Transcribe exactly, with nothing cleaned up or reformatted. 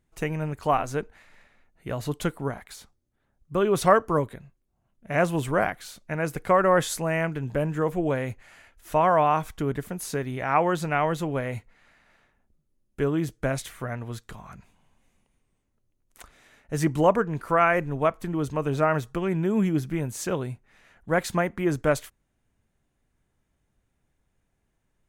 taken in the closet. He also took Rex. Billy was heartbroken, as was Rex, and as the car door slammed and Ben drove away, far off to a different city, hours and hours away, Billy's best friend was gone. As he blubbered and cried and wept into his mother's arms, Billy knew he was being silly. Rex might be his best friend.